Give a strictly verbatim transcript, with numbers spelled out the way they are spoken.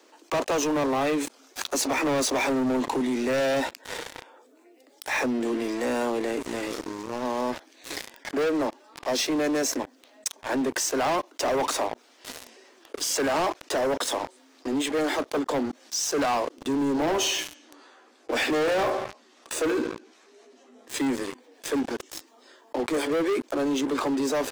بارطاجونا اللايف. أصبحنا وأصبح الملك لله، الحمد لله ولا إله إلا الله. حبايبنا عاشينا ناسنا، عندك السلعة تاع وقتها، السلعة تاع وقتها. مانيش باغي نحط لكم السلعة دومي مونش وحنايا في الفيفري في البرد. اوكي حبايبي، راني نجيب لكم دي زافير